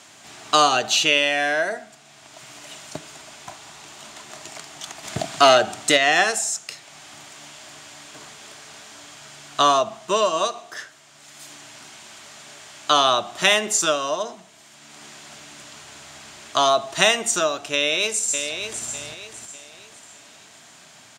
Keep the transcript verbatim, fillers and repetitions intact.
A chair. A desk. A book. A pencil. A pencil case. case, case.